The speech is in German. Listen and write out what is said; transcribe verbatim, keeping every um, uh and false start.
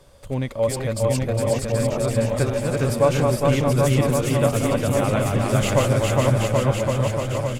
Elektronik auskennen. Das war schon das Leben, das jeder